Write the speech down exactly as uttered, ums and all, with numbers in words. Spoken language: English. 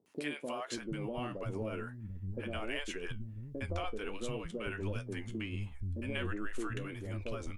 Kenneth Fox had been alarmed by the letter, had not answered it, and thought that it was always better to let things be, and never to refer to anything unpleasant.